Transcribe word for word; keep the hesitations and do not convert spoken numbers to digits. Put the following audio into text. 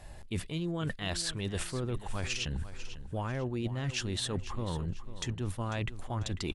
If anyone asks me the further question, why are we naturally so prone to divide quantity